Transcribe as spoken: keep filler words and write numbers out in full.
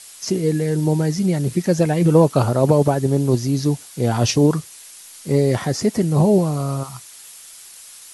المميزين يعني في كذا لعيب اللي هو كهربا وبعد منه زيزو، عاشور، حسيت ان هو